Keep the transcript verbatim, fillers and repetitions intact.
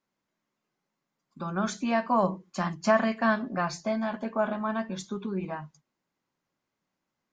Donostiako Txantxarrekan gazteen arteko harremanak estutu dira.